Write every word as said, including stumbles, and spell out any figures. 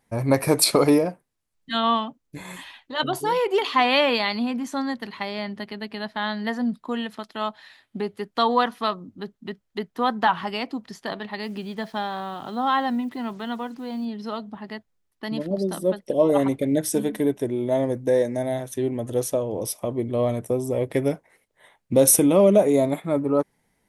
نكت شوية. اه. لا بس هي دي الحياة، يعني هي دي سنة الحياة، انت كده كده فعلا لازم كل فترة بتتطور، فبتودع حاجات وبتستقبل حاجات جديدة، فالله أعلم يمكن ربنا برضو يعني يرزقك بحاجات تانية في ما المستقبل بالظبط اه، يعني تفرحك. كان نفس فكرة اللي أنا متضايق إن أنا هسيب المدرسة وأصحابي اللي هو هنتوزع وكده. بس اللي هو لأ، يعني احنا دلوقتي